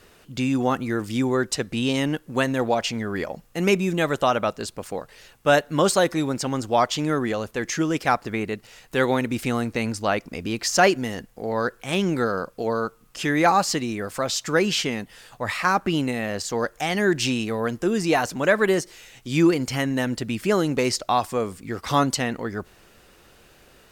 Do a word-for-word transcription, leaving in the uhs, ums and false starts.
do you want your viewer to be in when they're watching your reel? And maybe you've never thought about this before, but most likely when someone's watching your reel, if they're truly captivated, they're going to be feeling things like maybe excitement or anger or curiosity or frustration or happiness or energy or enthusiasm, whatever it is you intend them to be feeling based off of your content or your